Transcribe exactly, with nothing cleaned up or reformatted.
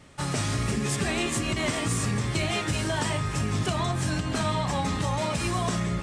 In this craziness, you gave me life.